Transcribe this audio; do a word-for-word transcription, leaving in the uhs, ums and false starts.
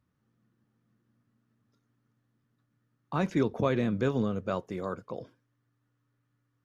I feel quite ambivalent about the article.